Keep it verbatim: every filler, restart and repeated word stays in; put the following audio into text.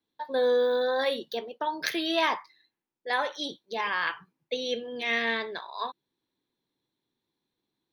เลยแกไม่ต้องเครียดแล้วอีกอย่างทีมงานเหรอ